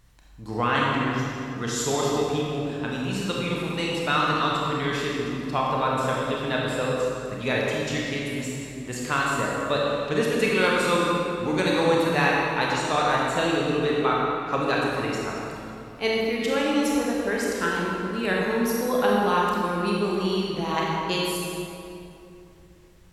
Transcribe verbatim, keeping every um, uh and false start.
grinders, resourceful people. I mean, these are the beautiful things found in entrepreneurship, which we've talked about in several different episodes. Like, you gotta teach your kids this, this concept. But for this particular episode, we're gonna go into that. I just thought I'd tell you a little bit about how we got to today's topic. And if you're joining us for the first time, we are Homeschool Unlocked, where we believe that it's